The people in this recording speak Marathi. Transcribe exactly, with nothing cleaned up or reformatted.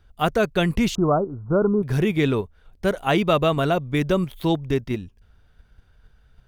आता कंठीशिवाय जर मी घरी गेलो तर आईबाबा मला बेदम चोप देतील.